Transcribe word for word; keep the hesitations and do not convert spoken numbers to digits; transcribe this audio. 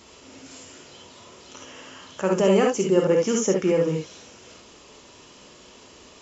когда я к тебе обратился первый